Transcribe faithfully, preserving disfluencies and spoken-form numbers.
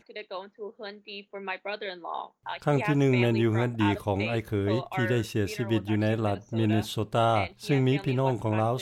could I go to เฮือนดี for my brother-in-law ครั้งที่หนึ่งแม่นอยู่เฮือนดีของไอ้เขยที่ได้เสียชีวิตอยู่ในรัฐมินนิโซตาซึ่งมีพี่น้องของเรา